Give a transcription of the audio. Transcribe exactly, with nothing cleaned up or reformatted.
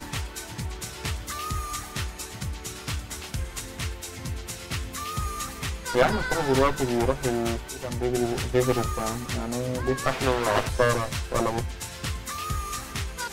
يعني خروجاته بيروحوا كان بيجروا بيجروا فاهم يعني بيفتح له العصارة ولا